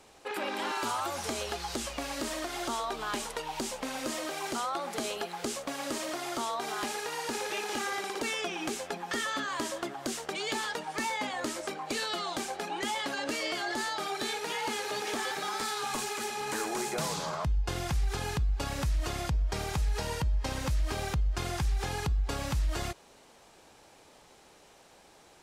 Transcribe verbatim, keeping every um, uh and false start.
All day, all night, all day, all night. Because we are your friends, you'll never be alone again. Come on. Here we go now.